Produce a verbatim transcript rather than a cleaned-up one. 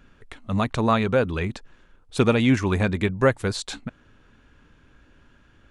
and like to lie abed late, so that I usually had to get breakfast